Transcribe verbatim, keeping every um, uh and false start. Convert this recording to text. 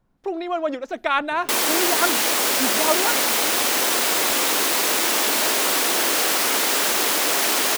พรุ่งนี้มันวันหยุดราชการนะรู้ยังอีกแล้วเนี่ย